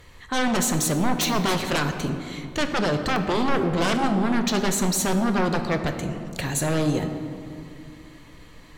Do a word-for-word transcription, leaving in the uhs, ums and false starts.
A onda sam se mučio da ih vratim, tako da je to bilo uglavnom ono čega sam se mogao dokopati, kazao je Ian.